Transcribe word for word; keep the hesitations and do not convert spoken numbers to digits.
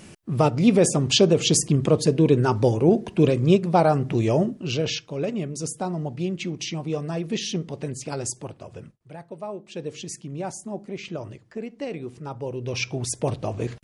Wadliwe są przede wszystkim procedury naboru, które nie gwarantują, że szkoleniem zostaną objęci uczniowie o najwyższym potencjale sportowym. Brakowało przede wszystkim jasno określonych kryteriów naboru do szkół sportowych.